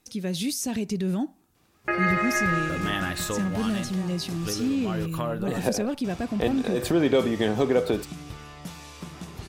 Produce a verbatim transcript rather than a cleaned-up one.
qui va juste s'arrêter devant. Et du coup, c'est, man, so c'est un peu de l'intimidation aussi. Il voilà, faut savoir qu'il va pas comprendre. And que... It's really dope. You can hook it up to